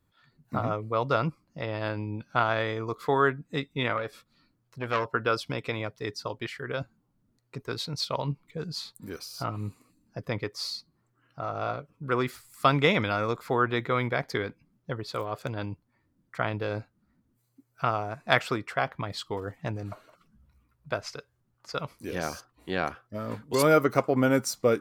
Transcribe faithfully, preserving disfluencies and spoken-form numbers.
Mm-hmm. Uh, well done. And I look forward, you know, if the developer does make any updates, I'll be sure to get those installed because yes. um, I think it's a really fun game and I look forward to going back to it every so often and trying to uh, actually track my score and then best it. So yes. yeah, yeah. Uh, we only have a couple minutes, but